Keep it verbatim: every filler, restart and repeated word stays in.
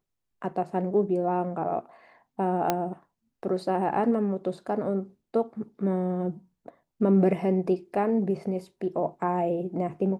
atasanku bilang kalau, eee, perusahaan memutuskan untuk me memberhentikan bisnis P O I. Nah, timku